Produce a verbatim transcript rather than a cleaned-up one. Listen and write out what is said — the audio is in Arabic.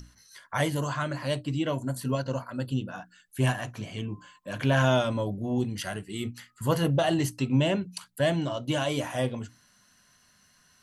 عايز اروح اعمل حاجات كتيره، وفي نفس الوقت اروح اماكن يبقى فيها اكل حلو، اكلها موجود، مش عارف ايه. في فتره بقى الاستجمام، فاهم، نقضيها اي حاجه، مش